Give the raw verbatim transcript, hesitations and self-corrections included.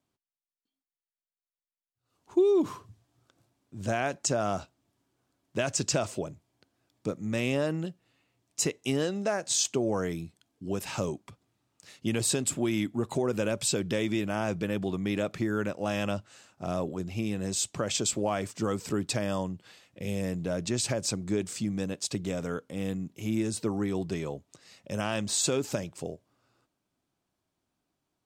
Whew. That, uh, that's a tough one. But man, to end that story with hope. You know, since we recorded that episode, Davey and I have been able to meet up here in Atlanta uh, when he and his precious wife drove through town and uh, just had some good few minutes together. And he is the real deal. And I am so thankful